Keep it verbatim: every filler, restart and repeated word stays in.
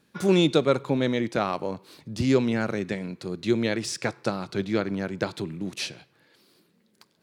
punito per come meritavo. Dio mi ha redento, Dio mi ha riscattato e Dio mi ha ridato luce.